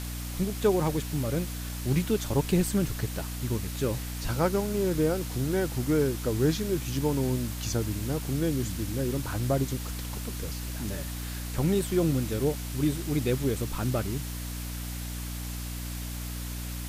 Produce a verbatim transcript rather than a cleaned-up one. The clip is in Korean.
궁극적으로 하고 싶은 말은 우리도 저렇게 했으면 좋겠다 이거겠죠. 자가격리에 대한 국내 국외 그러니까 외신을 뒤집어 놓은 기사들이나 국내 뉴스들이나 이런 반발이 좀 끄떡끄떡되었습니다. 네. 격리 수용 문제로 우리 우리 내부에서 반발이